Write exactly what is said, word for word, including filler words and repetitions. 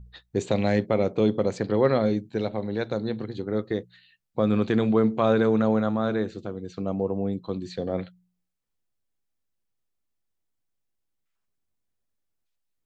están ahí para todo y para siempre. Bueno, ahí de la familia también, porque yo creo que cuando uno tiene un buen padre o una buena madre, eso también es un amor muy incondicional.